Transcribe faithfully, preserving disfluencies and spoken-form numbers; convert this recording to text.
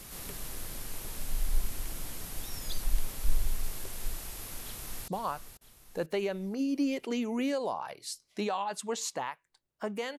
Smart that they immediately realized the odds were stacked against